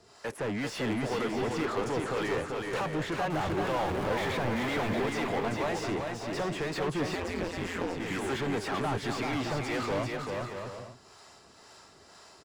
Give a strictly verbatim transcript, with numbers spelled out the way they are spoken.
在与其灵活的国际合作策略，它不是单打独斗，而是善于利用国际伙伴关系，将全球最先进的技术与自身的强大执行力相结合。